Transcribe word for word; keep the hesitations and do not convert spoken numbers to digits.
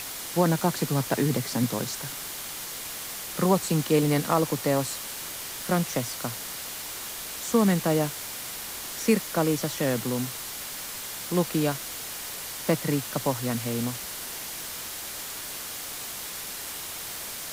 vuonna kaksituhattayhdeksäntoista. Ruotsinkielinen alkuteos Francesca. Suomentaja Sirkka-Liisa Sjöblom. Lukija Petriikka Pohjanheimo.